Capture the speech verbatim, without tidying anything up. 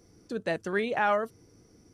with that three hour